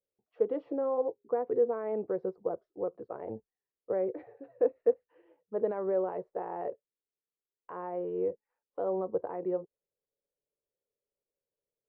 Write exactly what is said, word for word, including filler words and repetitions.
traditional graphic design versus web web design, right? But then I realized that I fell in love with the idea of